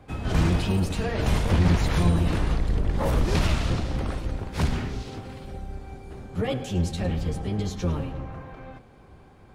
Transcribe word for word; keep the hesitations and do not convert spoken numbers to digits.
Blue team's turret has been destroyed. Red team's turret has been destroyed.